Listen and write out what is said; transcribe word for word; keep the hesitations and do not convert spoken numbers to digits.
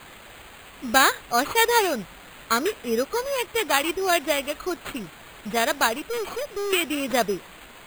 বাহ, অসাধারণ। আমি এরকমই একটা গাড়ি ধোয়ার জায়গা খুঁজছি যারা বাড়িতে এসে ধুয়ে দিয়ে যাবে।